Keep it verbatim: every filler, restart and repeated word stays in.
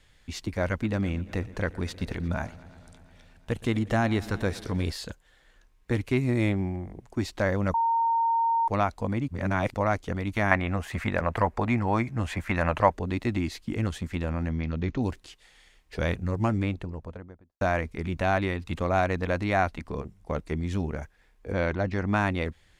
logistica rapidamente tra questi tre mari. Perché l'Italia è stata estromessa? Perché ehm, questa è una polacco-americana, i polacchi americani non si fidano troppo di noi, non si fidano troppo dei tedeschi e non si fidano nemmeno dei turchi. Cioè normalmente uno potrebbe pensare che l'Italia è il titolare dell'Adriatico in qualche misura, eh, la Germania